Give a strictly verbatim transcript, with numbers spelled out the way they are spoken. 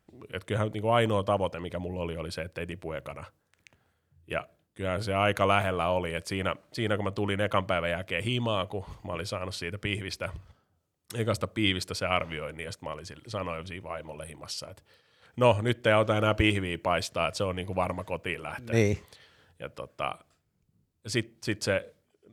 että kyllähän niin kuin ainoa tavoite, mikä mulla oli, oli se, että ei tipu ekana. Ja kyllähän se aika lähellä oli, että siinä, siinä kun mä tulin ekan päivän jälkeen himaa, kun mä olin saanut siitä pihvistä, ekasta piivistä se arvioinnin, ja sitten mä olin sanoin siinä vaimolle himassa, että no nyt ei auta enää pihviä paistaa, että se on niin kuin varma kotiin lähteä. Niin. Ja tota, sitten sit se